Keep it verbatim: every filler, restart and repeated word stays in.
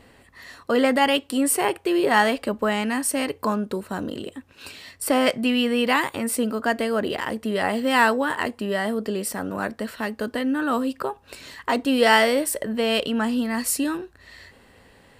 Hoy les daré quince actividades que pueden hacer con tu familia. Se dividirá en cinco categorías: actividades de agua, actividades utilizando un artefacto tecnológico, actividades de imaginación,